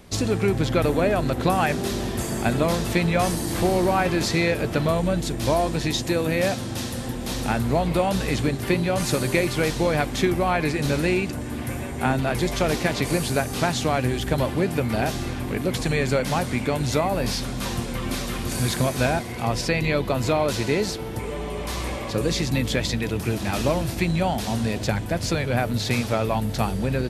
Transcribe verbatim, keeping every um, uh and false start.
This little group has got away on the climb, and Laurent Fignon, four riders here at the moment. Vargas is still here, and Rondon is with Fignon, so the Gatorade boy have two riders in the lead. And I just try to catch a glimpse of that class rider who's come up with them there, but it looks to me as though it might be Gonzalez who's come up there. Arsenio Gonzalez it is. So this is an interesting little group now. Laurent Fignon on the attack. That's something we haven't seen for a long time. Winner